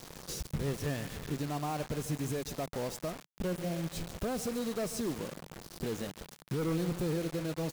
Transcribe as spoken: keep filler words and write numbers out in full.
Presente. Edinamar Presidizete da Costa. Presente. Francelino da Silva. Presente. Verolino Ferreira de Mendonça